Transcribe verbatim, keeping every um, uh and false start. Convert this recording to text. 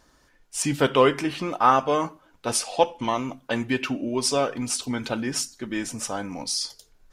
Sie verdeutlichen aber, dass Hodtmann ein virtuoser Instrumentalist gewesen sein muss.